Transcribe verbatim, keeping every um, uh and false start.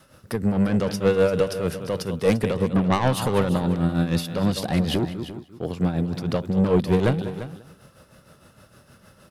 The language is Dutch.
Kijk, op het moment dat we, dat we, dat we denken dat het normaal is geworden, dan, uh, is, dan is het einde zoek. Volgens mij moeten we dat nooit willen.